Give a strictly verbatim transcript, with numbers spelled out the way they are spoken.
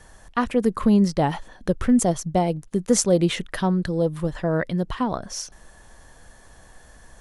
After the queen's death, the princess begged that this lady should come to live with her in the palace.